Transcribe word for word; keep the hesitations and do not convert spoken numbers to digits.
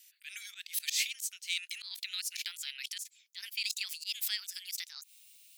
Wenn du über die verschiedensten Themen immer auf dem neuesten Stand sein möchtest, dann empfehle ich dir auf jeden Fall unsere Newsletter aus.